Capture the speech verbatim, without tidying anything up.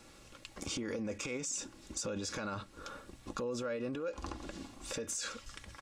here in the case. So it just kind of goes right into it, fits